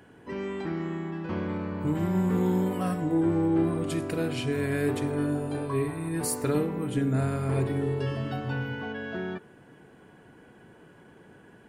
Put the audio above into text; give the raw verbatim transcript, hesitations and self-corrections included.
Um amor de tragédia extraordinário.